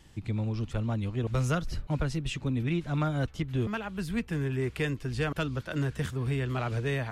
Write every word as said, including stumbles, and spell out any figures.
كما موجود في ألمانيا وغيره. بنزرت اون برانسيب باش يكون بريد، اما تيب دو ملعب بزويتن اللي كانت الجامعه طلبت انها تاخذه هي الملعب هذايا